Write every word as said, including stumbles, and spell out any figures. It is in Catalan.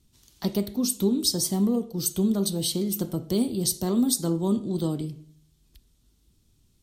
Aquest costum s'assembla al costum dels vaixells de paper i espelmes del bon odori.